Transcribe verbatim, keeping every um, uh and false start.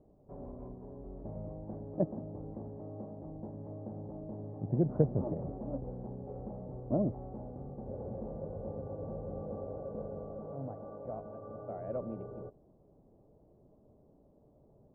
It's a good Christmas game. Nice. Oh my god, I'm sorry, I don't mean to keep